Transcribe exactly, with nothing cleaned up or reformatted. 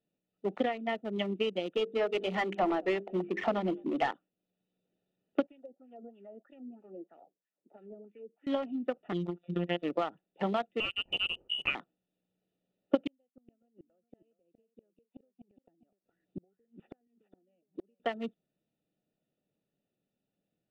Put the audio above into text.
우크라이나 점령지 네 개 지역에 대한 병합을 공식 선언했습니다. 푸틴 대통령은 이날 크렘린궁에서 점령지 슬러 힌족 장군들과 병합 중 푸틴 대통령은 러시아의 네 개 지역이 새로 생겼다며 모든 시간을 동안에 우리 땅을